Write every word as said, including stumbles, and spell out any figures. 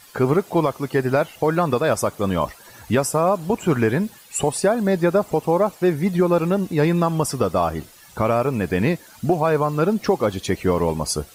Kıvrık kulaklı kediler Hollanda'da yasaklanıyor. Yasağa bu türlerin sosyal medyada fotoğraf ve videolarının yayınlanması da dahil. Kararın nedeni bu hayvanların çok acı çekiyor olması.